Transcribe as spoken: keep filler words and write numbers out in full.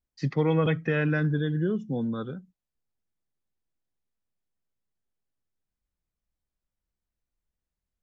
Spor olarak değerlendirebiliyoruz mu onları?